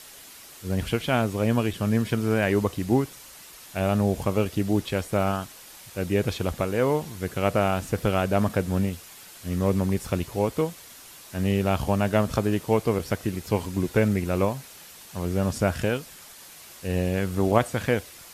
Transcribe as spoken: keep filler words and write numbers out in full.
אז אני חושב שהזרעים הראשונים של זה היו בקיבוץ. היה לנו חבר קיבוץ שעשה את הדיאטה של הפלאו, וקרא את הספר האדם הקדמוני. אני מאוד ממליץ לך לקרוא אותו. אני לאחרונה גם התחלתי לקרוא אותו, והפסקתי לצרוך גלוטן בגללו, אבל זה נושא אחר. והוא רץ יחף.